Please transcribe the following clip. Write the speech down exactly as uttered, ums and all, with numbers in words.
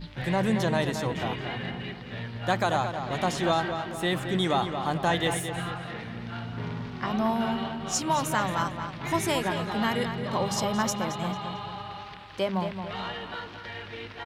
なくなるんじゃないでしょうか。だから私は制服には反対です。あのシモンさんは個性がなくなるとおっしゃいましたよね。でも